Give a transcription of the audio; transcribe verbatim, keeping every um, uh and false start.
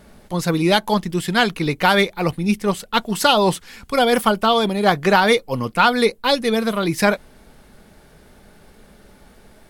responsabilidad constitucional que le cabe a los ministros acusados por haber faltado de manera grave o notable al deber de realizar